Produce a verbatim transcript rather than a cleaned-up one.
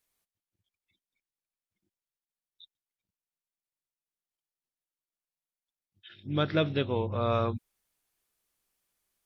मतलब देखो,